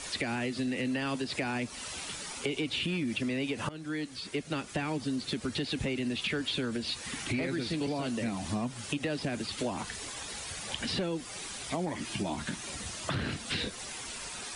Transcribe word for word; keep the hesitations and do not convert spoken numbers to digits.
guys, and, and now this guy, it, it's huge. I mean, they get hundreds, if not thousands, to participate in this church service he every single Sunday. Now, huh? He does have his flock. So I want a flock.